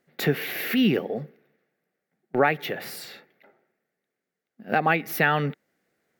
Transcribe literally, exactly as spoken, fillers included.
to feel righteous. That might sound